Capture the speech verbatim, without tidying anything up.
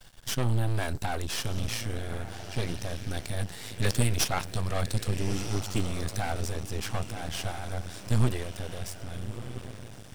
és olyan mentálisan is segített neked, illetve én is láttam rajtad, hogy úgy, úgy kinyíltál az edzés hatására. De hogy élted ezt meg?